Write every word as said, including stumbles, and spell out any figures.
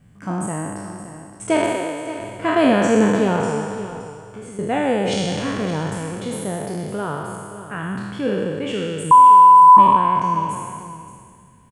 concept. Step cafe latte macchiato. This is a variation of cafe latte, which is served in a glass and purely for visual reasons, made by adding yeast.